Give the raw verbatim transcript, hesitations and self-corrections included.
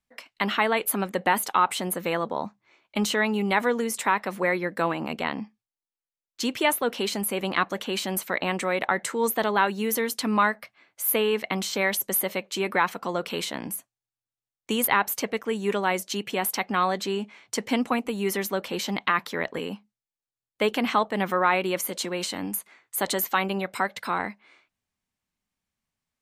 and highlight some of the best options available, ensuring you never lose track of where you're going again. G P S location-saving applications for Android are tools that allow users to mark, save, and share specific geographical locations. These apps typically utilize G P S technology to pinpoint the user's location accurately. They can help in a variety of situations, such as finding your parked car,